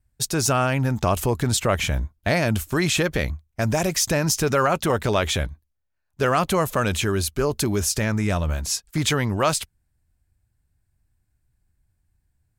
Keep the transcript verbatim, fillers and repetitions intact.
design and thoughtful construction, and free shipping, and that extends to their outdoor collection. Their outdoor furniture is built to withstand the elements, featuring rust